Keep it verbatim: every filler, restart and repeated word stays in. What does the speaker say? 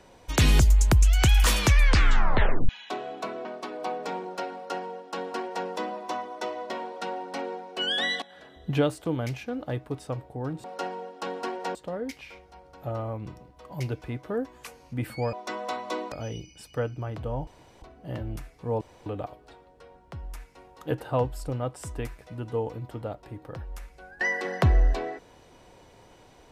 Just to mention, I put some corn starch um, on the paper before I spread my dough and roll it out. It helps to not stick the dough into that paper.